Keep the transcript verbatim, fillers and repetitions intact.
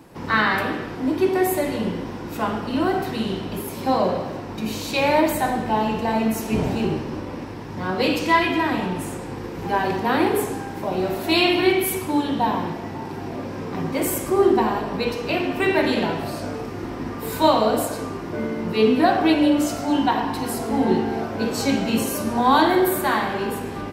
I, Nikita Sarin from Year three is here to share some guidelines with you. Now which guidelines? Guidelines for your favorite school bag. And this school bag which everybody loves. First, when you are bringing school bag to school, it should be small in size